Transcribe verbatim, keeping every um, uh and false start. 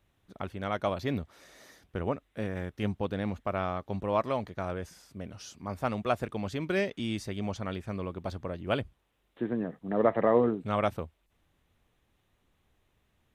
al final acaba siendo. Pero bueno, eh, tiempo tenemos para comprobarlo, aunque cada vez menos. Manzano, un placer como siempre y seguimos analizando lo que pase por allí, ¿vale? Sí, señor. Un abrazo, Raúl. Un abrazo.